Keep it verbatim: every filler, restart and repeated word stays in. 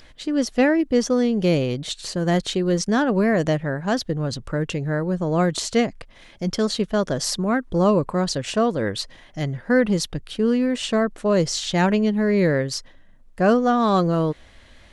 She was very busily engaged, so that she was not aware that her husband was approaching her with a large stick, until she felt a smart blow across her shoulders and heard his peculiar sharp voice shouting in her ears, "Go long, old..."